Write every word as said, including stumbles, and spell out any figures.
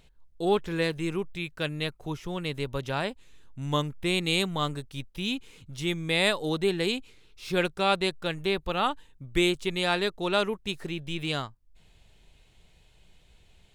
होटलै दी रुट्टी कन्नै खुश होने दे बजाए, मंगते ने मंग कीती जे में ओह्दे लेई सड़का दे कंढे परा बेचने आह्‌ले कोला रुट्टी खरीदी देआं।